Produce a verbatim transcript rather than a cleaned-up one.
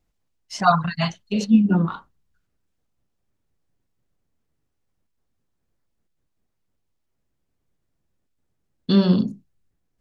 小孩心性的嘛。嗯。